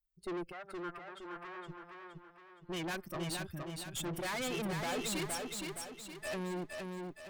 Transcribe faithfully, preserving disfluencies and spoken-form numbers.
Toen ik, toen ik, toen ik, nee, laat ik het anders zeggen. Zodra je in de buik zit, zit, zit, uh, uh,